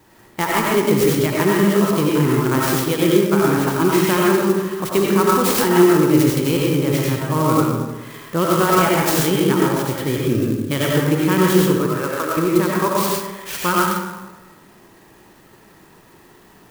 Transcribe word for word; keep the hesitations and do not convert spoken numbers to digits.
ereignete sich der Angriff auf den einunddreißigjährigen bei einer Veranstaltung auf dem Campus einer Universität in der Stadt Auburn. Dort war er als Redner aufgetreten. Der republikanische Gouverneur von Utah Cox sprach